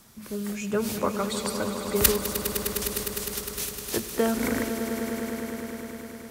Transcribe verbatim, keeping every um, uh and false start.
Ждем, пока все сразу берут.